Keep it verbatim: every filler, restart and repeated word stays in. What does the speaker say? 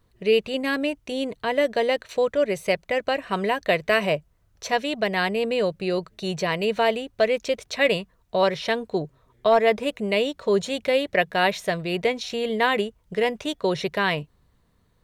Retina में तीन अलग अलग फ़ोटोरिसेप्टर पर हमला करता है, छवि बनाने में उपयोग की जाने वाली परिचित छड़ें और शंकु, और अधिक नई खोजी गई प्रकाश संवेदनशील नाड़ी ग्रंथि कोशिकाएं।